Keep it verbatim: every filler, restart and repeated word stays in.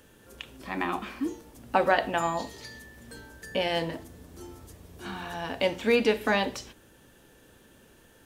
time out, a retinol in, uh, in three different